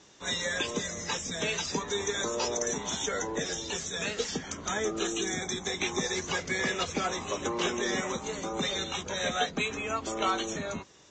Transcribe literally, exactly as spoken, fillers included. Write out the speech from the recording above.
I ain't dissing these niggas, yeah, they flippin'. I'm Scotty fucking flippin' with these niggas who been like, baby, I'm Scotty Tim.